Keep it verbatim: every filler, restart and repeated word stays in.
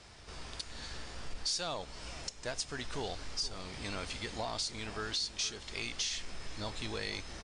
So that's pretty cool. So, you know, if you get lost in the universe, shift H, Milky Way,